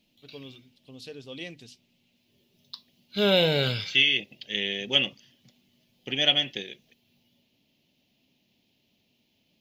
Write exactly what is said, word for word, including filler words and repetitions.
con los, con los seres dolientes. Sí, eh, bueno, primeramente,